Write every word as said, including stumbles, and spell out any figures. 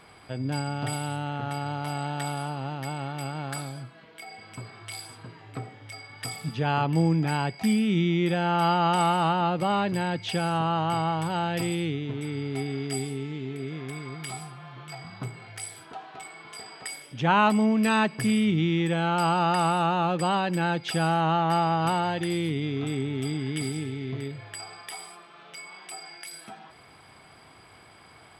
na Jamuna tira vanachari Jamuna tira vanachari